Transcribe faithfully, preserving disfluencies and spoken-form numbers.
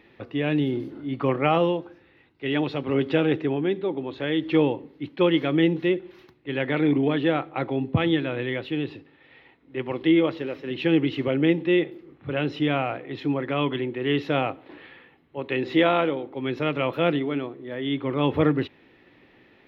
Sebastián y, y Conrado, queríamos aprovechar este momento, como se ha hecho históricamente, que la carne uruguaya acompaña a las delegaciones deportivas, en las selecciones principalmente. Francia es un mercado que le interesa potenciar o comenzar a trabajar, y bueno, y ahí Conrado Ferrer